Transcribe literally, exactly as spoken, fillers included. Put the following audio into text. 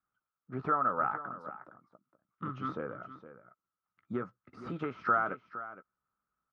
If you're throwing a rack on something, let's just say that. You have C J Stroud